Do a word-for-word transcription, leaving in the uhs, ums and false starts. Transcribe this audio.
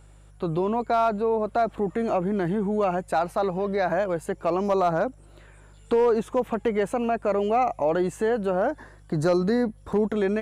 तो दोनों का जो होता है फ्रूटिंग अभी नहीं हुआ है, चार साल हो गया है, वैसे कलम वाला है। तो इसको फर्टिगेशन मैं करूँगा और इसे जो है कि जल्दी फ्रूट लेने